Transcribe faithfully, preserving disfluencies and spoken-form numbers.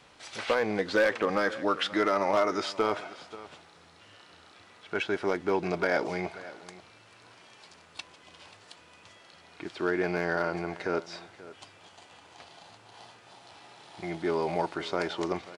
I find an X-Acto knife works good on a lot of this stuff, especially if I like building the bat wing. Gets right in there on them cuts. You can be a little more precise with them.